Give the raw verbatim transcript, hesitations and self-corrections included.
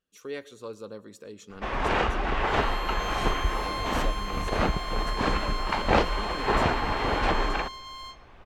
three exercises at every station, and